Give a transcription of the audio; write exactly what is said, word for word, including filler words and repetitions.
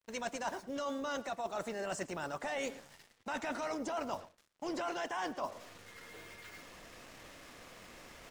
di mattina non manca poco alla fine della settimana, ok? Manca ancora un giorno! Un giorno è tanto!